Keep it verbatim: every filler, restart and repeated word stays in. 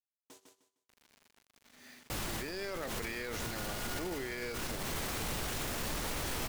Вера Брежнева дуэт.